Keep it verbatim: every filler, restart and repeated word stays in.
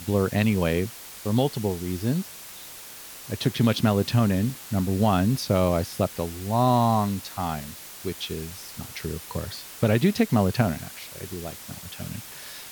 blur anyway for multiple reasons. I took too much melatonin, number one, so I slept a long time, which is not true, of course. But I do take melatonin, actually. I do like melatonin.